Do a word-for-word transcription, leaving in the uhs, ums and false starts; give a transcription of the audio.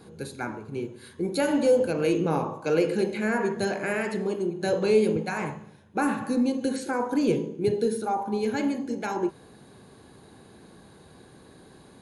từ làm để cái này chẳng dương cả lấy mỏ cả lấy khơi tha vector a cho mới vector b rồi mình tay ba cứ miền từ sau cái gì miền từ sau cái này hay miền từ đầu